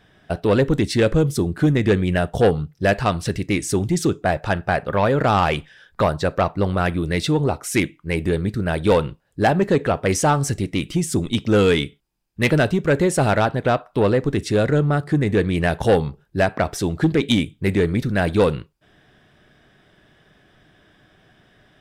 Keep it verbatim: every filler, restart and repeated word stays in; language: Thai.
ตัวเลขผู้ติดเชื้อเพิ่มสูงขึ้นในเดือนมีนาคมและทำสถิติสูงที่สุด แปดพันแปดร้อย รายก่อนจะปรับลงมาอยู่ในช่วงหลักสิบในเดือนมิถุนายนและไม่เคยกลับไปสร้างสถิติที่สูงอีกเลยในขณะที่ประเทศสหรัฐนะครับตัวเลขผู้ติดเชื้อเริ่มมากขึ้นในเดือนมีนาคมและปรับสูงขึ้นไปอีกในเดือนมิถุนายน